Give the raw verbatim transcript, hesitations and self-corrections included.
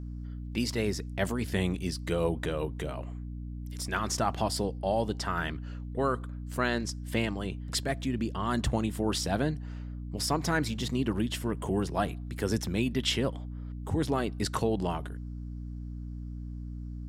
These days, everything is go, go, go. It's nonstop hustle all the time. Work, friends, family expect you to be on twenty-four seven. Well, sometimes you just need to reach for a Coors Light because it's made to chill. Coors Light is cold lager.